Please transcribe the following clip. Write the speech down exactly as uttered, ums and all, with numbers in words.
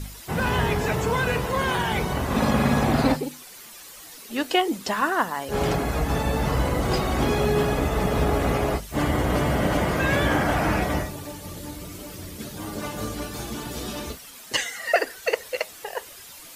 Thanks, it's running great! You can die.